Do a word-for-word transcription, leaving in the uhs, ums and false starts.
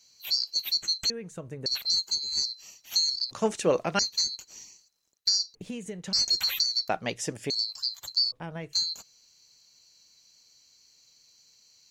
doing something that's comfortable, and I, he's in touch. That makes him feel, and I.